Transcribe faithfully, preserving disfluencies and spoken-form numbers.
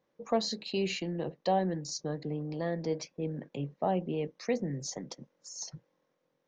Prosecution of diamond smuggling landed him a five-year prison sentence.